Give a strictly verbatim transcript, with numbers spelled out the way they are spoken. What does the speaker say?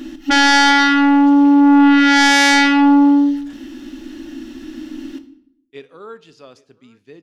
It urges us to be vigilant.